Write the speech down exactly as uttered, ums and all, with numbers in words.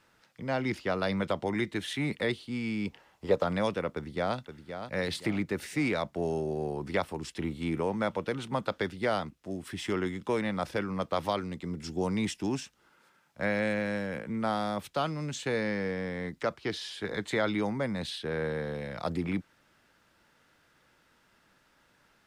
Είναι αλήθεια, αλλά η μεταπολίτευση έχει για τα νεότερα παιδιά, παιδιά ε, στυλιτευθεί από διάφορους τριγύρω, με αποτέλεσμα τα παιδιά που φυσιολογικό είναι να θέλουν να τα βάλουν και με τους γονείς τους, ε, να φτάνουν σε κάποιες έτσι αλλοιωμένες ε, αντιλήψεις.